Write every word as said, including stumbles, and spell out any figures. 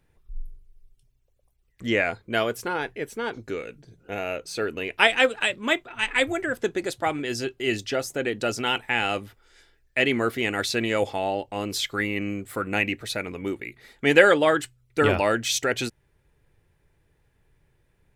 Yeah, no, it's not. It's not good. Uh, certainly, I, I, I might. I wonder if the biggest problem is is just that it does not have Eddie Murphy and Arsenio Hall on screen for ninety percent of the movie. I mean, there are large, there yeah. are large stretches